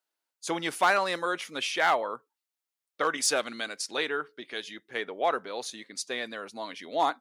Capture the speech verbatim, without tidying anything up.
So when you finally emerge from the shower, thirty-seven minutes later, because you pay the water bill so you can stay in there as long as you want,